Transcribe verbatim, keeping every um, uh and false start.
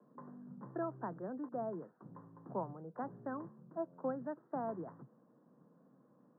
Propagando ideias. Comunicação é coisa séria.